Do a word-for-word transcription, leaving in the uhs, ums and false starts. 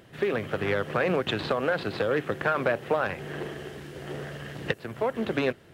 feeling for the airplane, which is so necessary for combat flying. It's important to be in